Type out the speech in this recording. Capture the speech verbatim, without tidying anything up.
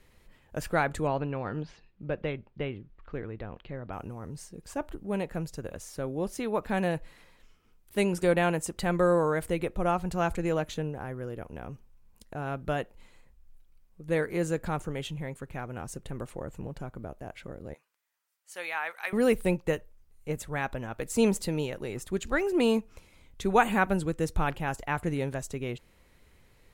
ascribe to all the norms, but they they clearly don't care about norms, except when it comes to this. So we'll see what kind of things go down in September, or if they get put off until after the election. I really don't know. Uh, but there is a confirmation hearing for Kavanaugh September fourth, and we'll talk about that shortly. So yeah, I, I really think that it's wrapping up. It seems to me, at least, which brings me to what happens with this podcast after the investigation.